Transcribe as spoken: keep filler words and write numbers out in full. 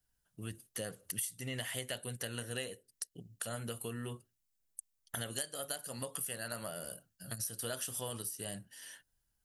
وبتشدني ناحيتك وانت اللي غرقت والكلام ده كله. انا بجد وقتها كان موقف يعني انا ما ما نسيتهولكش خالص يعني.